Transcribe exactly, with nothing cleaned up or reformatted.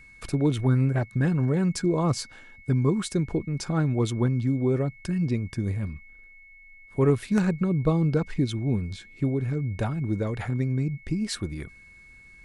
Afterwards, when that man ran to us, the most important time was when you were attending to him. For if you had not bound up his wounds, he would have died without having made peace with you.